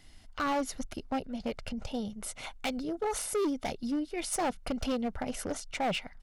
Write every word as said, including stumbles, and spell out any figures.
eyes with the ointment it contains, and you will see that you yourself contain a priceless treasure.